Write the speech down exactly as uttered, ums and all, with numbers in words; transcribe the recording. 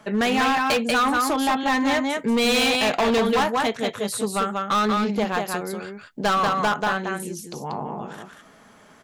meilleur, meilleur exemple, exemple sur la planète, planète mais, mais euh, on, on le voit, voit très, très, très, très souvent, souvent en, en littérature, littérature dans, dans, dans, dans, dans les histoires. histoires.